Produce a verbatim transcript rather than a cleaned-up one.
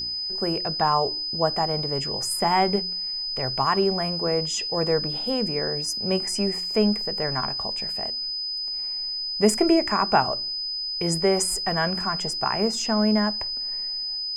about what that individual said, their body language, or their behaviors makes you think that they're not a culture fit. This can be a cop-out. Is this an unconscious bias showing up?